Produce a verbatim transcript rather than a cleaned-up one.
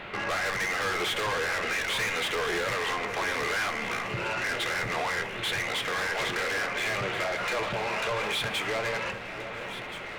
I haven't even heard of the story. I haven't even seen the story yet. I was on the plane with them, and so I have no way of seeing the story. I just got in. And by telephone, told you since you got in?